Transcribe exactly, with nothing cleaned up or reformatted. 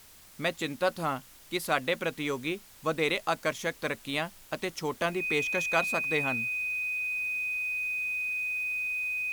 ਮੈਂ ਚਿੰਤਤ ਹਾਂ ਕਿ ਸਾਡੇ ਪ੍ਰਤੀਯੋਗੀ ਵਧੇਰੇ ਆਕਰਸ਼ਕ ਤਰੱਕੀਆਂ ਅਤੇ ਛੋਟਾਂ ਦੀ ਪੇਸ਼ਕਸ਼ ਕਰ ਸਕਦੇ ਹਨ।